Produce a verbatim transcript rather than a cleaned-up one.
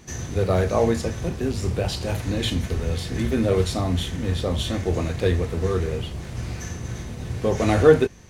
that I'd always like, what is the best definition for this? Even though it sounds, may sound simple when I tell you what the word is. But when I heard that